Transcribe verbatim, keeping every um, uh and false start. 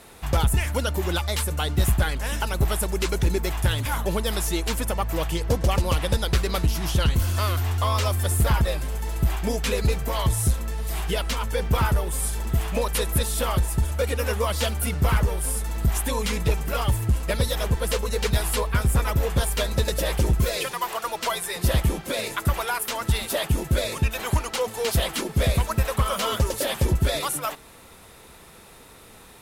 Bass, when I go with X by this time, and I go first with the baby big time. Oh, when you say, if it's about clock, oh, one one, and then I made them shoe shine. Uh, all of a sudden, move play me boss. Yeah, pop it bottles, more titty shots, back in the rush, empty barrels. Still you the bluff. Then me yellow whippers that we have been so answer. I go best spend in the check you pay. Turn up on poison, check you pay. I come a last fortune, check you pay. Who did the who the cocoa, check you pay. I wanted the check you pay.